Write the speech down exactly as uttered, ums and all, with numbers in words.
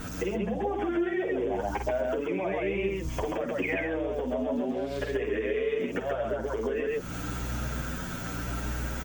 Tem boas coisas. Estamos aí compartilhando, tomando um C D, todas as coisas.